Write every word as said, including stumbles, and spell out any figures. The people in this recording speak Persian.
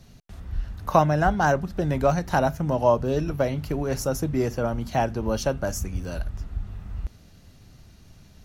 کاملا مربوط به نگاه طرف مقابل و اینکه او احساس بی‌احترامی کرده باشد بستگی دارد.